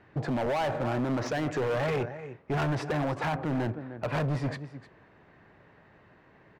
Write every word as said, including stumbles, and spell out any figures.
to my wife, and I remember saying to her, hey, you don't understand what's happened, and I've had this experience.